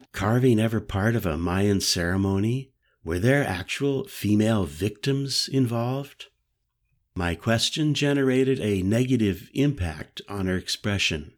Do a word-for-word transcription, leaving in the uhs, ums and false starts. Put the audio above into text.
carving ever part of a Mayan ceremony? Were there actual female victims involved? My question generated a negative impact on her expression.